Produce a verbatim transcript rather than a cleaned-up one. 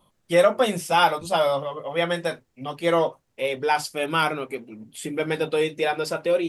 quiero pensarlo, tú sabes, ob- obviamente no quiero eh, blasfemar, no, que simplemente estoy tirando esa teoría.